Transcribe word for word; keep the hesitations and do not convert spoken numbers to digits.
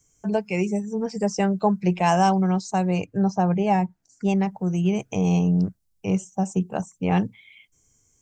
Lo que dices es una situación complicada, uno no sabe, no sabría a quién acudir en esa situación.